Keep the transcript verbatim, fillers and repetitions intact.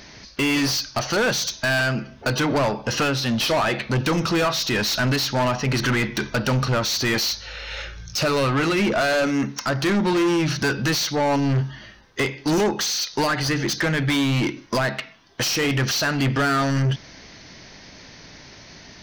is a first, um, a well, a first in Schleich, the Dunkleosteus, and this one I think is going to be a, a Dunkleosteus Tellerili. Um, I do believe that this one, it looks like as if it's going to be like a shade of sandy brown.